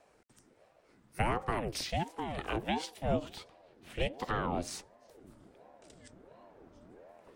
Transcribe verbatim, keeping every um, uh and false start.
Wer beim Chippen erwischt wird, fliegt raus.